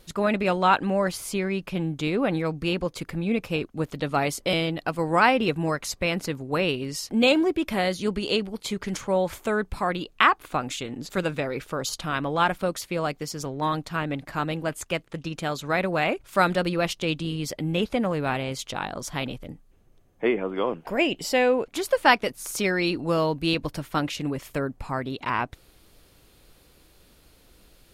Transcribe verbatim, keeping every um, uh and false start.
There's going to be a lot more Siri can do, and you'll be able to communicate with the device in a variety of more expansive ways, namely because you'll be able to control third-party app functions for the very first time. A lot of folks feel like this is a long time in coming. Let's get the details right away from W S J D's Nathan Olivares-Giles. Hi, Nathan. Hey, how's it going? Great. So just the fact that Siri will be able to function with third-party apps,